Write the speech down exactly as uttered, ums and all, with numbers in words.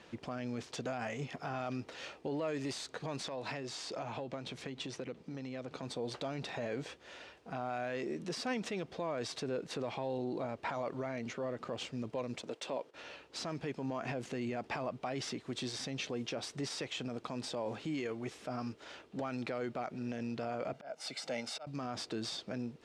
Playing with today. Um, although this console has a whole bunch of features that many other consoles don't have, uh, the same thing applies to the to the whole uh, palette range right across from the bottom to the top. Some people might have the uh, palette basic, which is essentially just this section of the console here with um, one go button and uh, about sixteen submasters, and